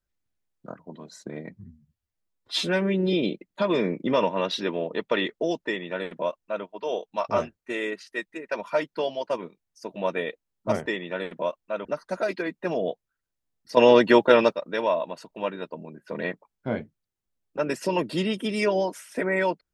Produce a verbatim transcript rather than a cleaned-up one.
なるほどですね。うん。ちなみに、多分今の話でも、やっぱり大手になればなるほど、まあ安はい。定してて、多分配当も多分そこまで、まあはい。ステイになればなる、な高いと言っても、その業界の中では、まあそこまでだと思うんですよね。はい。なんで、そのギリギリを攻めよう